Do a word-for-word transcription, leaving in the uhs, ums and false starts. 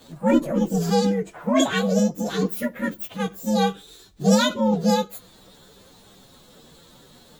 rund um die Helmut-Kohl-Allee, die ein Zukunftsquartier werden wird.